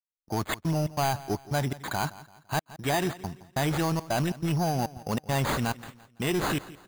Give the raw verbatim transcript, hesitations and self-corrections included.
ご注文はお決まりですか？はい、ギャルソン、会場のラム日本をお願いします。メルシー。